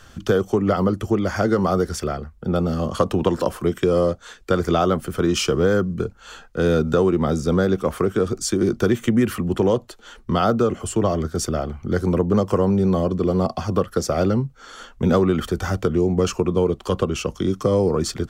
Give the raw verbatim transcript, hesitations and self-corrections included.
كل عملت كل حاجه ما عدا كاس العالم، ان انا اخدت بطوله افريقيا، ثالث العالم في فريق الشباب، الدوري مع الزمالك، افريقيا، تاريخ كبير في البطولات ما عدا الحصول على كاس العالم. لكن ربنا كرمني النهارده ان انا احضر كاس عالم من اول الافتتاح حتى اليوم. بشكر دوله قطر الشقيقه ورئيس الاتحاد